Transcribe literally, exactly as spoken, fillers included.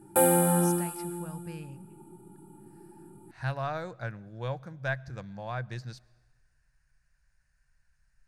state of well-being. Hello and welcome back to the My Business